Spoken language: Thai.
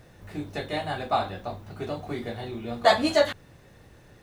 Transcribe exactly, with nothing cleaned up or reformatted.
คือจะแก้นานหรือเปล่าเดี๋ยวต้องคือต้องคุยกันให้รู้เรื่องแต่พี่จะ